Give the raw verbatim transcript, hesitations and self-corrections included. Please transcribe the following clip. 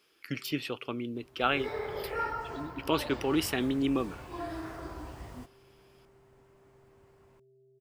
cultive sur trois mille mètres carrés. Je pense que pour lui, c'est un minimum.